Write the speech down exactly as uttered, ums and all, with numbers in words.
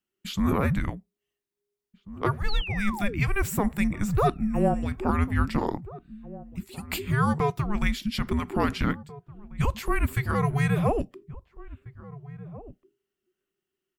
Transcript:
that I do. I really believe that even if something is not normally part of your job, if you care about the relationship and the project, you'll try to figure out a way to help.